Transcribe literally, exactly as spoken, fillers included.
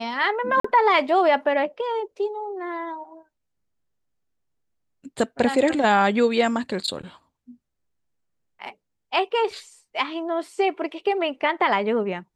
A mí me gusta la lluvia, pero es que tiene una... ¿Te una prefieres cosa. la lluvia más que el sol? eh, Es que, es- ay, no sé, porque es que me encanta la lluvia.